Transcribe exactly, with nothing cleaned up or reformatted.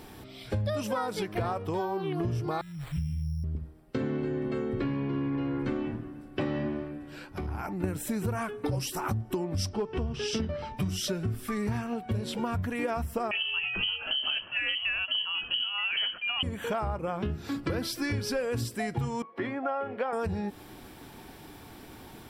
dos vasos católicos mais. Nercidra costaton skotos τους εφιάλτες μακριά θα η χαρά μες στη ζέστη του την αγκάνει.